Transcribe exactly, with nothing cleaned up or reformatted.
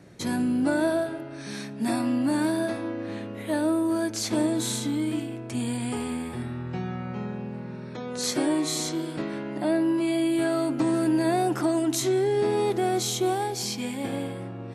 什么那么让我诚实一点？诚实难免有不能控制的宣泄。